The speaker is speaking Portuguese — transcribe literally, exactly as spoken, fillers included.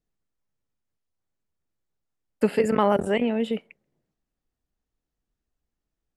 Tu fez uma lasanha hoje?